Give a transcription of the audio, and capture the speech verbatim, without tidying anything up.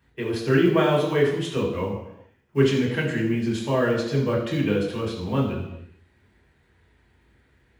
It was thirty miles away from Stokoe, which in the country means as far as Timbuktu does to us in London.